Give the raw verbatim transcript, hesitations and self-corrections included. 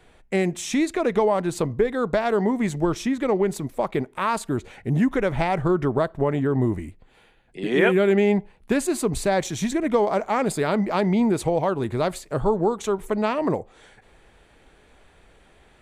And she's going to go on to some bigger, badder movies where she's going to win some fucking Oscars, and you could have had her direct one of your movie. Yep. You know what I mean? This is some sad shit. She's going to go, honestly, I'm, I mean this wholeheartedly, because I've her works are phenomenal.